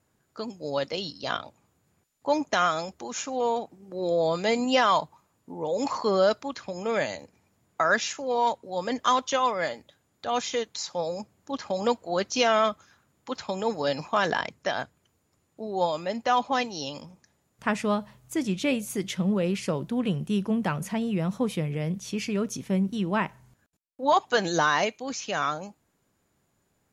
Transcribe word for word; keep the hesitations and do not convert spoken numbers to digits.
跟我的一样，工党不说我们要融合不同的人，而说我们澳洲人都是从不同的国家、不同的文化来的，我们都欢迎。他说自己这一次成为首都领地工党参议员候选人，其实有几分意外。我本来不想